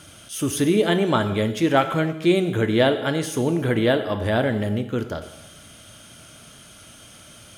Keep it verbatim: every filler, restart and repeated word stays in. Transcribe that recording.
सुसरी आनी मानग्यांची राखण केन घडियाल आनी सोन घडियाल अभयारण्यांनी करतात.